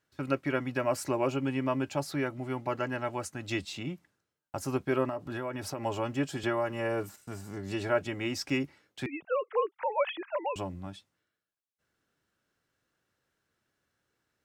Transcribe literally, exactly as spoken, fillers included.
Pewna piramida Maslowa, że my nie mamy czasu, jak mówią badania, na własne dzieci, a co dopiero na działanie w samorządzie, czy działanie w, w gdzieś Radzie Miejskiej, czyli to, to, to właśnie samorządność.